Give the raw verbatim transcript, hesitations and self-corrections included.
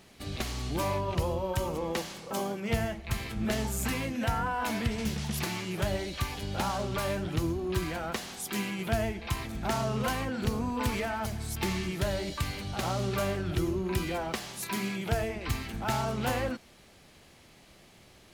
Wow, on je mezi námi, zpívej, aleluja, zpívej, aleluja, zpívej, aleluja, zpívej, aleluja.